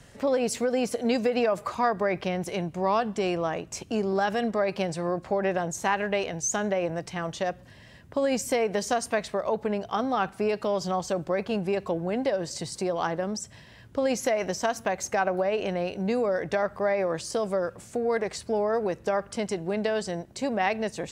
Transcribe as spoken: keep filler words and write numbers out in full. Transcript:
Police released new video of car break-ins in broad daylight. eleven break-ins were reported on Saturday and Sunday in the township. Police say the suspects were opening unlocked vehicles and also breaking vehicle windows to steal items. Police say the suspects got away in a newer dark gray or silver Ford Explorer with dark tinted windows and two magnets or